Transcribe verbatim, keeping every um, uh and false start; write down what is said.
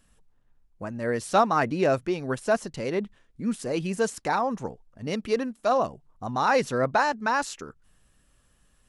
When there is some idea of being resuscitated, you say he's a scoundrel, an impudent fellow, a miser, a bad master.